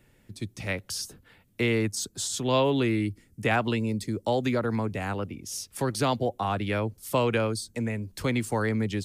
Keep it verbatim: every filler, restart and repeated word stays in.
to text. It's slowly dabbling into all the other modalities. For example, audio, photos, and then twenty-four images.